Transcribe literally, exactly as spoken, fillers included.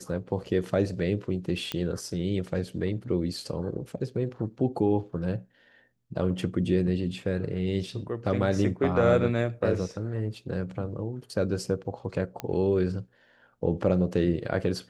né? Porque faz bem pro intestino, assim, faz bem pro estômago, faz bem pro, pro corpo, né? Dá um tipo de energia diferente, Seu corpo dá tem que mais ser cuidado, limpada. né, parça? Exatamente, né? Pra não se adoecer por qualquer coisa, ou pra não ter aqueles